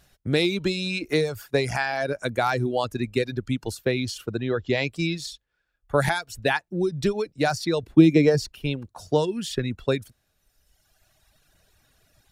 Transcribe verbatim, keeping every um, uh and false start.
Maybe if they had a guy who wanted to get into people's face for the New York Yankees, perhaps that would do it. Yasiel Puig, I guess, came close, and he played for